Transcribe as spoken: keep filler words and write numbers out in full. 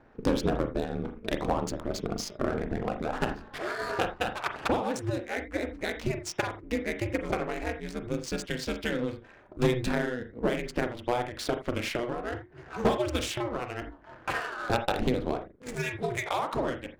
there's never been a Kwanzaa Christmas or anything like that. Well, it's like, I, I, I can't stop, I can't get this out of my head. You said the sister, sister, the entire writing staff was black except for the showrunner? What was the showrunner? Uh, he was white. It's like, awkward.